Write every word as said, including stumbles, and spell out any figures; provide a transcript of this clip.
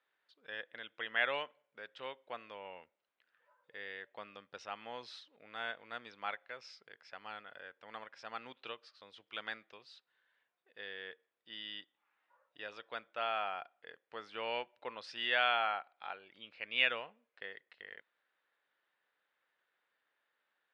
Eh, en el primero, de hecho, cuando, eh, cuando empezamos una, una de mis marcas, eh, que se llama, eh, tengo una marca que se llama Nutrox, que son suplementos, eh, y, y haz de cuenta, eh, pues yo conocía al ingeniero que, que